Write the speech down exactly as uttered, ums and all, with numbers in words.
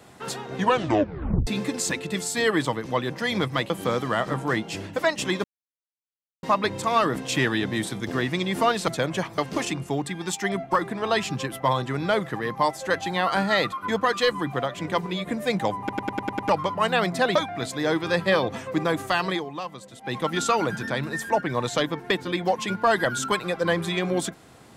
You end up eighteen consecutive series of it while your dream of making it further out of reach. Eventually, the public tire of cheery abuse of the grieving, and you find yourself pushing forty with a string of broken relationships behind you and no career path stretching out ahead. You approach every production company you can think of, but by now intelligently hopelessly over the hill. With no family or lovers to speak of, your sole entertainment is flopping on a sofa, bitterly watching programmes, squinting at the names of your more